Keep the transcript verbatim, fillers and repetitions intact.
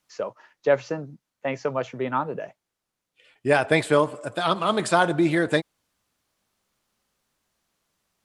So Jefferson, thanks so much for being on today. Yeah, thanks, Phil. I'm, I'm excited to be here. Thank